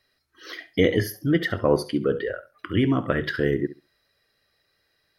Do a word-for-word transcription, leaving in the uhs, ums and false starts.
Er ist Mitherausgeber der "Bremer Beiträge".